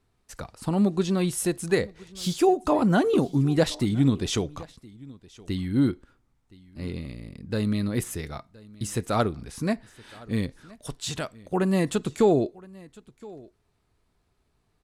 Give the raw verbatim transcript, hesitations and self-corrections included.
ですか。その目次の一節で批評家は何を生み出しているのでしょうかっていう、えー、題名のエッセイが一節あるんですね。えー、こちらこれねちょっと今日